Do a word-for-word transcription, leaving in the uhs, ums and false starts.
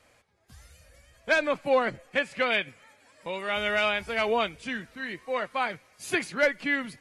And the fourth, it's good. Over on the red line, so I got one, two, three, four, five, six red cubes